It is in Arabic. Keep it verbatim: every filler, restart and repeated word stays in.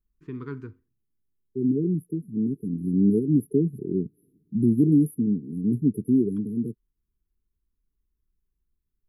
في المجال ده؟ المجال مفتوح عامةً، يعني المجال مفتوح وبييجي له ناس من أماكن كتير، يعني أنت عندك